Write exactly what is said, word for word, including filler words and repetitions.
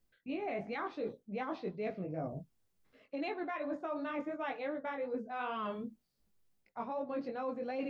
Yes, y'all should y'all should definitely go. And everybody was so nice. It's like everybody was um a whole bunch of nosy ladies